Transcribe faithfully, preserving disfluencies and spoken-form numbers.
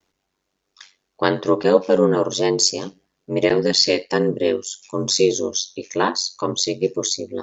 Quan truqueu per una urgència, mireu de ser tan breus, concisos i clars com sigui possible.